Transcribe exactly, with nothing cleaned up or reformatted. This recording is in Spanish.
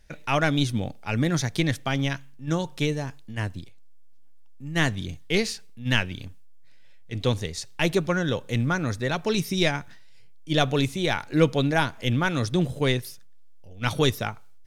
ahora mismo, al menos aquí en España, no queda nadie. Nadie, es nadie. Entonces, hay que ponerlo en manos de la policía y la policía lo pondrá en manos de un juez o una jueza